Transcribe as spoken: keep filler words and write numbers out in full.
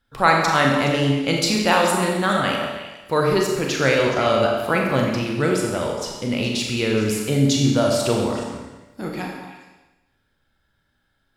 Primetime Emmy in two thousand nine for his portrayal of Franklin D. Roosevelt in H B O's Into the Storm. Okay.